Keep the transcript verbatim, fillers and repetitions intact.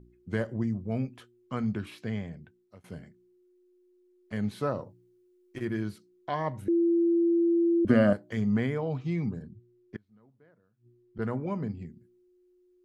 that we won't understand a thing. And so it is obvious that a male human is no better than a woman human.